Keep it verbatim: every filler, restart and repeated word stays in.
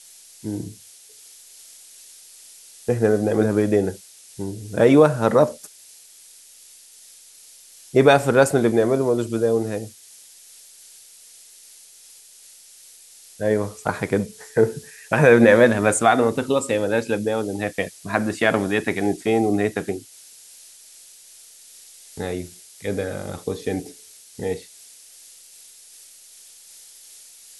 مم. احنا اللي بنعملها بايدينا. مم. ايوه قربت. ايه بقى في الرسم اللي بنعمله ملوش بداية ونهاية؟ ايوه صح كده. احنا اللي بنعملها بس بعد ما تخلص هي ملهاش لا بداية ولا نهاية فعلا، محدش يعرف بدايتها كانت فين ونهايتها فين. ايوه كده، خش انت. ماشي.